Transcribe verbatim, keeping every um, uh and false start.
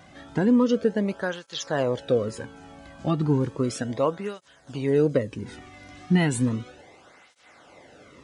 Da li možete da mi kažete šta je ortoza? Odgovor koji sam dobio bio je ubedljiv. Ne znam.